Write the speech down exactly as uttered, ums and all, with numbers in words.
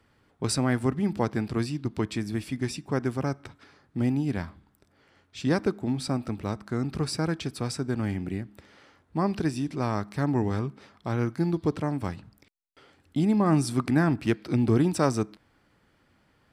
O să mai vorbim poate într-o zi după ce îți vei fi găsit cu adevărat menirea. Și iată cum s-a întâmplat că într-o seară cețoasă de noiembrie m-am trezit la Camberwell alergând după tramvai. Inima îmi zvâgnea în piept în dorința zăt